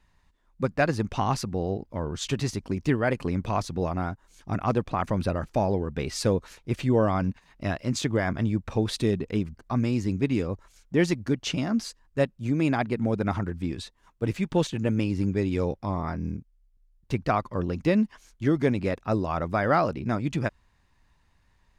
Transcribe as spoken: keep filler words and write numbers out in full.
But that is impossible, or statistically, theoretically impossible on a on other platforms that are follower-based. So if you are on uh, Instagram and you posted a amazing video, there's a good chance that you may not get more than one hundred views. But if you posted an amazing video on TikTok or LinkedIn, you're going to get a lot of virality. Now, YouTube has